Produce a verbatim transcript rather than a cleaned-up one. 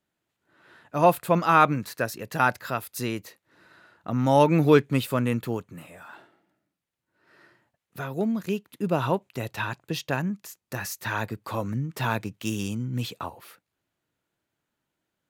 Erhofft vom Abend, dass ihr Tatkraft seht. Am Morgen holt mich von den Toten her. Warum regt überhaupt der Tatbestand, dass Tage kommen, Tage gehen, mich auf?